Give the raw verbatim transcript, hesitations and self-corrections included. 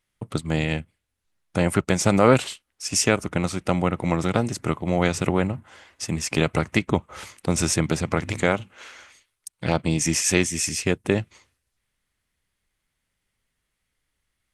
Pues me también fui pensando, a ver, sí es cierto que no soy tan bueno como los grandes, pero ¿cómo voy a ser bueno si ni siquiera practico? Entonces empecé a practicar a mis dieciséis diecisiete.